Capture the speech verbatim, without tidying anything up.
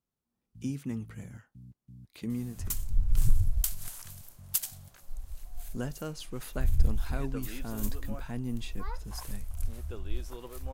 Evening prayer, community. Let us reflect on how we found companionship this day. You hit the leaves a little bit more.